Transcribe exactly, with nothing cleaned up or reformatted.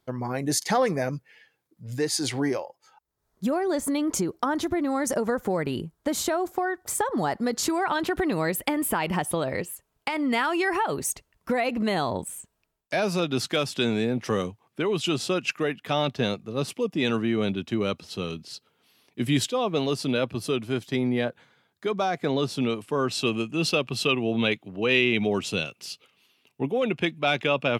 Their mind is telling them this is real. You're listening to Entrepreneurs Over forty, the show for somewhat mature entrepreneurs and side hustlers. And now your host, Greg Mills. As I discussed in the intro, there was just such great content that I split the interview into two episodes. If you still haven't listened to episode fifteen yet, go back and listen to it first so that this episode will make way more sense. We're going to pick back up after